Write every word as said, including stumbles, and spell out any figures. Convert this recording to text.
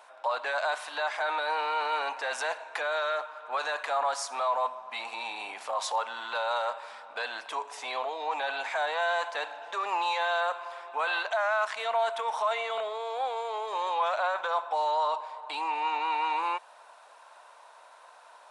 قد أفلح من تزكى وذكر اسم ربه فصلى بل تؤثرون الحياة الدنيا والآخرة خير وأبقى إن